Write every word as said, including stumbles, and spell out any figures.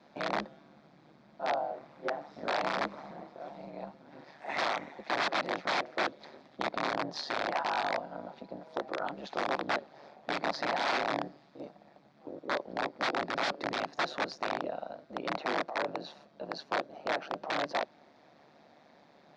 And, uh, yes, your right hand. So here you go. Um, if you look at his right foot, you can see how, I don't know if you can flip around just a little bit, you can see how when, what, what, what would be looked to be if this was the, uh, the interior part of his, of his foot, he actually pulls up